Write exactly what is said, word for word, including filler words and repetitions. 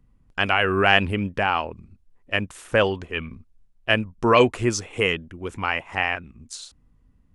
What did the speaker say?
And I ran him down, and felled him, and broke his head with my hands.